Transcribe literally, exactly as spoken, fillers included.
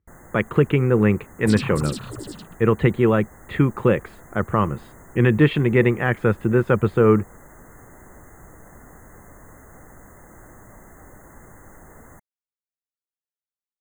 by clicking the link in the show notes. It'll take you like two clicks, I promise. In addition to getting access to this episode,